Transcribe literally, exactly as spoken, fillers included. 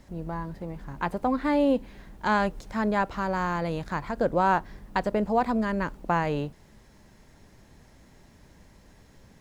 มีบ้างใช่ไหมคะอาจจะต้องให้ทานยาพาราอะไรอย่างเงี้ยค่ะถ้าเกิดว่าอาจจะเป็นเพราะว่าทำงานหนักไป